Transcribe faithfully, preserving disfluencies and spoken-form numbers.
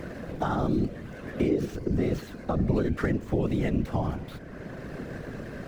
Um, is this a blueprint for the end times?